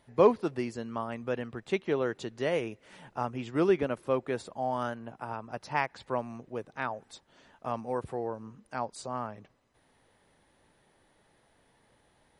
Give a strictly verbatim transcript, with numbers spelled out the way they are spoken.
both of these in mind, but in particular today, um, he's really going to focus on um, attacks from without um, or from outside.